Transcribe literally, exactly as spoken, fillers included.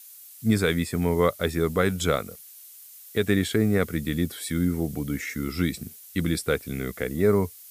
независимого Азербайджана. Это решение определит всю его будущую жизнь и блистательную карьеру